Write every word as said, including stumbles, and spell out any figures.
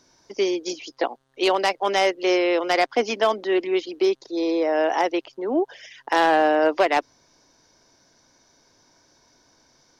dix-huit ans. Et on a on a les, on a la présidente de l'U E J B qui est euh, avec nous. Euh, voilà.